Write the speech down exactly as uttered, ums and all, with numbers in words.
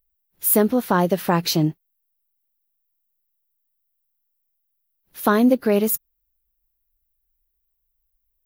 Simplify the fraction. Find the greatest